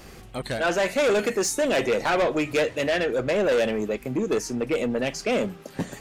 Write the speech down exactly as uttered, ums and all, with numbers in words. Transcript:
Okay. And I was like, hey, look at this thing I did. How about we get an enemy, a melee enemy that can do this in the in the next game?